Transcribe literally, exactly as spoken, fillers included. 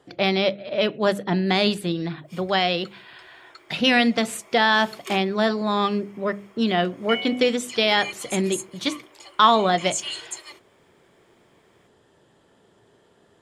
And it, it was amazing the way hearing the stuff, and let alone work, you know, working through the steps and the, just all of it.